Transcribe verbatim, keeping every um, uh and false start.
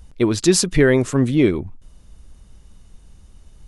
It was disappearing from view.